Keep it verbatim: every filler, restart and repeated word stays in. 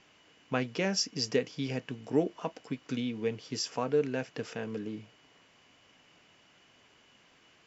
my guess is that he had to grow up quickly when his father left the family